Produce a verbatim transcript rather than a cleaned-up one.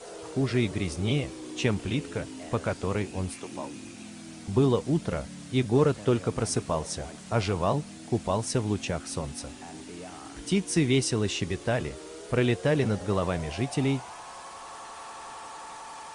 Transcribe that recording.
хуже и грязнее, чем плитка, по которой он ступал. Было утро, и город только просыпался, оживал, купался в лучах солнца. Птицы весело щебетали, пролетали над головами жителей,